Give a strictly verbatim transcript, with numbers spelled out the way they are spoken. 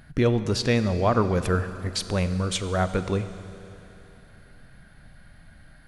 Be able to stay in the water with her, explained Mercer rapidly.